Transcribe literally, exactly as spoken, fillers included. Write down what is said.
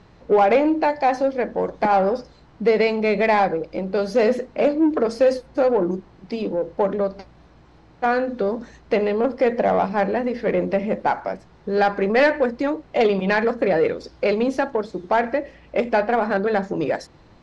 cuarenta casos reportados de dengue grave. Entonces, es un proceso evolutivo, por lo tanto, tenemos que trabajar las diferentes etapas. La primera cuestión, eliminar los criaderos. El MINSA, por su parte, está trabajando en la fumigación.